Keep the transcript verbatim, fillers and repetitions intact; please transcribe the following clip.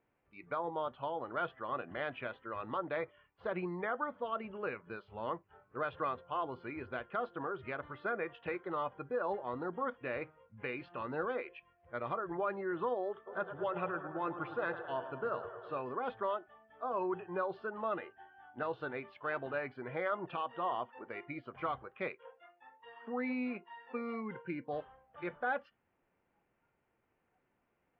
The Belmont Hall and Restaurant in Manchester on Monday said he never thought he'd live this long. The restaurant's policy is that customers get a percentage taken off the bill on their birthday based on their age. At one hundred one years old, that's one hundred one percent off the bill. So the restaurant owed Nelson money. Nelson ate scrambled eggs and ham topped off with a piece of chocolate cake. Free food, people. If that's